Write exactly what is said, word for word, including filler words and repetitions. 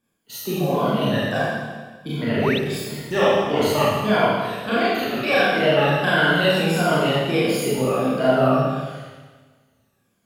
Stimuloi niin, että ihminen virkistyy. Joo, loistavaa. Joo. No nyt vielä pidemmän Helsingin Sanomien tiedestivuilla, niin täällä on